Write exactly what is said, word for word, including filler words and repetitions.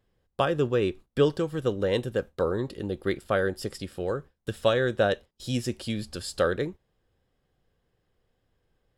By the way, built over the land that burned in the Great Fire in sixty-four, the fire that he's accused of starting.